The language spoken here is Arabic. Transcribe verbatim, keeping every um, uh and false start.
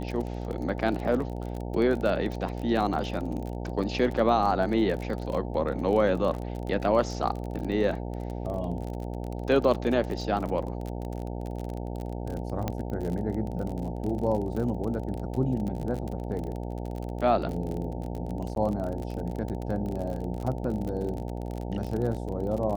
يشوف مكان حلو ويبدأ يفتح فيه، يعني عشان تكون شركة بقى عالمية بشكل أكبر، إن هو يقدر يتوسع، إن هي اه تقدر تنافس يعني بره. هي بصراحة فكرة جميلة جدا ومطلوبة، وزي ما بقول لك انت كل المجالات بتحتاجها، فعلا. المصانع، الشركات التانية، حتى ال- المشاريع الصغيرة